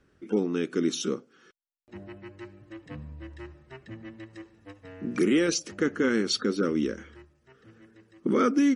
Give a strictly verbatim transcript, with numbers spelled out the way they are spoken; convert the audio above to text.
полное колесо. «Грест какая!» — сказал я. «Воды